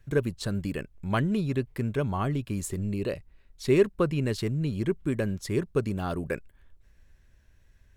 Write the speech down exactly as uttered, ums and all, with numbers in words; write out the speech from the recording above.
சேர்ரவிச் சந்திரன் மண்ணி யிருக்கின்ற மாளிகை செந்நிற சேர்ப்பதின சென்னி யிருப்பிடஞ் சேர்ப்பதி னாறுடன்